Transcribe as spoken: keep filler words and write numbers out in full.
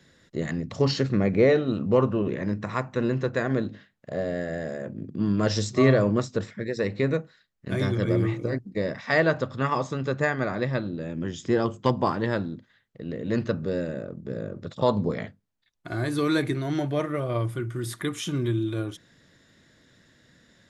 يعني تخش في مجال برضو، يعني انت حتى اللي انت تعمل آه، ماجستير او اه. ماستر في حاجة زي كده، انت ايوه هتبقى ايوه. محتاج حالة تقنعها اصلا انت تعمل عليها الماجستير او تطبق عليها ال- اللي انت ب- ب- بتخاطبه يعني. انا عايز اقول لك ان هم بره في البريسكريبشن